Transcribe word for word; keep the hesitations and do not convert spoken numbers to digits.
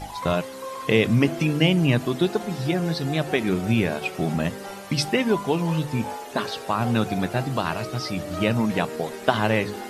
Star, ε, με την έννοια του ότι όταν πηγαίνουν σε μια περιοδία, ας πούμε, πιστεύει ο κόσμος ότι τα σπάνε, ότι μετά την παράσταση βγαίνουν για ποτάρες,